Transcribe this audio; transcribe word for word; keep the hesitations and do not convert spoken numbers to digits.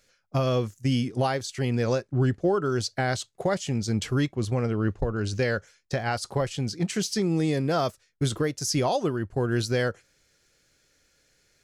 of the live stream, they let reporters ask questions, and Tariq was one of the reporters there to ask questions. Interestingly enough, it was great to see all the reporters there.